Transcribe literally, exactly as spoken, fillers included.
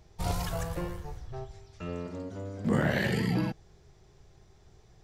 Brain.